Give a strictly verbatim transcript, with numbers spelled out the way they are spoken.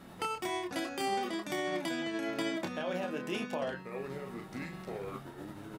Now we have the D part. Now we have the D part.